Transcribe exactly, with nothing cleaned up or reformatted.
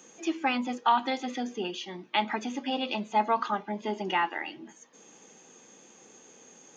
to Francis Authors Association and participated in several conferences and gatherings.